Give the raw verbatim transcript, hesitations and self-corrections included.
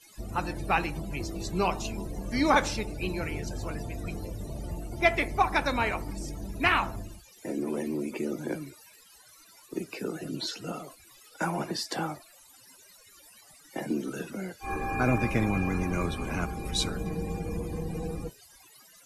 have the ballet business, not you. You have shit in your ears as well as between you. Get the fuck out of my office, now! And when we kill him, we kill him slow. I want his tongue and liver. I don't think anyone really knows what happened for certain.